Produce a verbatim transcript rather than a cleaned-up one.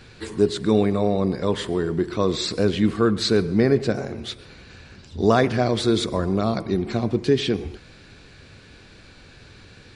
that's going on elsewhere, because as you've heard said many times, lighthouses are not in competition.